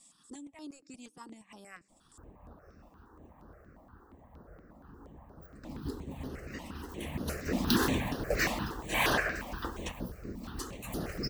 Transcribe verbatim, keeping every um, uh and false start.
नों दायनिगिरि जानो हाया।